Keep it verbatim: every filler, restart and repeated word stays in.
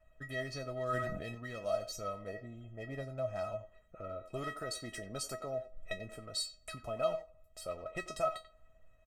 Gary said the word in, in real life, so maybe maybe he doesn't know how. Uh, Ludacris featuring Mystical and Infamous two point oh. So uh, hit the top.